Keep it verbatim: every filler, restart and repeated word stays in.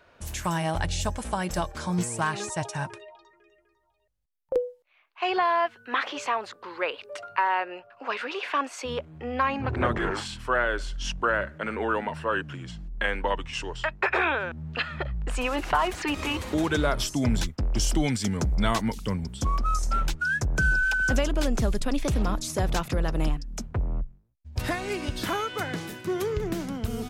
Trial at shopify.com slash setup. Hey love, Mackie sounds great. Um, oh, I really fancy nine McNuggets, fries, Sprite, and an Oreo McFlurry, please. And barbecue sauce. See you in five, sweetie. Order like Stormzy. The Stormzy meal, now at McDonald's. Available until the twenty-fifth of March, served after eleven a.m. Hey, it's Herbert. Mm-hmm.